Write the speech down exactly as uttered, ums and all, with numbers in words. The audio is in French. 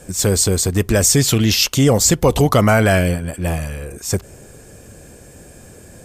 se, se, se déplacer sur l'échiquier. On sait pas trop comment la, la, la cette